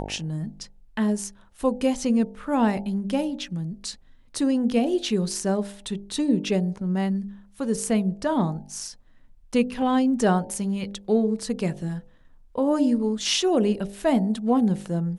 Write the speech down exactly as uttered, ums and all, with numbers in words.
affectionate as forgetting a prior engagement to engage yourself to two gentlemen for the same dance, decline dancing it altogether, or you will surely offend one of them.